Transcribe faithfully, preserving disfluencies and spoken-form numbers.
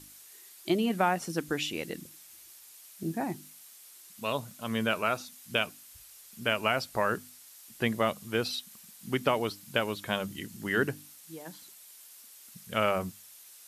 Any advice is appreciated. Okay. Well, I mean, that last that that last part, think about this. We thought was that was kind of weird. Yes. Uh,